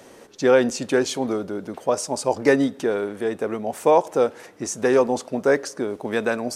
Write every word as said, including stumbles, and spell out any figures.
je dirais, une situation de, de, de croissance organique euh, véritablement forte. Et c'est d'ailleurs dans ce contexte qu'on vient d'annoncer